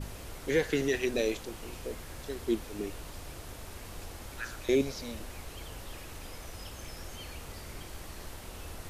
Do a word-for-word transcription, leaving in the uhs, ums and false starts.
Eu já fiz minha renda extra, então tá tranquilo também. Mas eles sim.